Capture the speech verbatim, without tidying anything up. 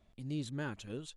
In these matters,